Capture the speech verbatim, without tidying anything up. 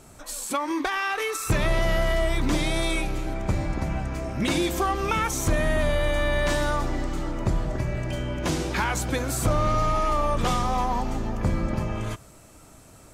Somebody save me, me from myself. I spent so